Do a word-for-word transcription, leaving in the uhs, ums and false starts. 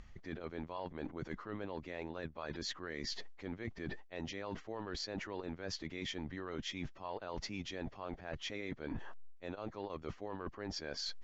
of involvement with a criminal gang led by disgraced, convicted, and jailed former Central Investigation Bureau Chief Paul L T Genpong Patchayapan, an uncle of the former princess.